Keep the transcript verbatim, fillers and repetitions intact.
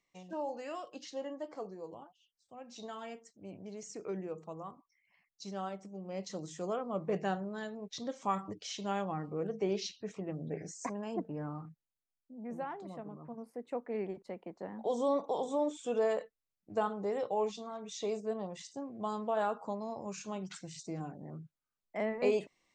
Ne oluyor? İçlerinde kalıyorlar. Sonra cinayet, bir- birisi ölüyor falan. Cinayeti bulmaya çalışıyorlar ama bedenlerin içinde farklı kişiler var böyle. Değişik bir filmdi. İsmi neydi ya? Unuttum Güzelmiş ama adını. konusu çok ilgi çekici. Uzun uzun süreden beri orijinal bir şey izlememiştim. Ben bayağı konu hoşuma gitmişti yani. Evet, E,